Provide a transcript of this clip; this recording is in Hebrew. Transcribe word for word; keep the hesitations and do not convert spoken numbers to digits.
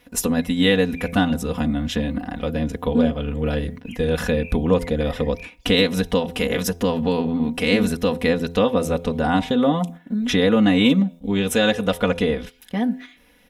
זאת אומרת, ילד קטן לצורך העניין, שאני לא יודע אם זה קורה, אבל אולי דרך פעולות כאלה ואחרות, כאב זה טוב, כאב זה טוב, בוא, כאב זה טוב, כאב זה טוב, אז התודעה שלו, כשיהיה לו נעים, הוא ירצה ללכת דווקא לכאב. כן.